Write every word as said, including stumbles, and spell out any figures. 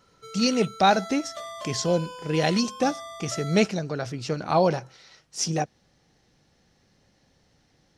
tiene partes que son realistas, que se mezclan con la ficción. Ahora, si la